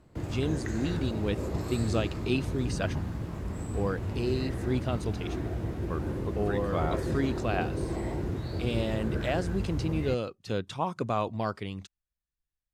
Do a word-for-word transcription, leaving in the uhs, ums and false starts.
gyms leading with things like a free session, or a free consultation, or, or, free or a free class. And as we continue to, to talk about marketing,